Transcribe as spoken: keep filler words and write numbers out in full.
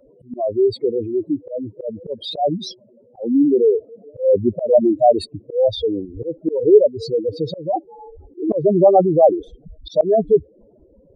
uma vez que o regimento interno pode propiciar isso, ao número eh, de parlamentares que possam recorrer à decisão da C C J, e nós vamos analisar isso. Somente